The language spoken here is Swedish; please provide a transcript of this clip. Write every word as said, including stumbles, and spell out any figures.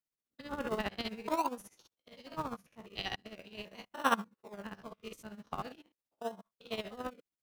Nu har då en vegansk, vegansk karriär legat på den här liksom hög. Och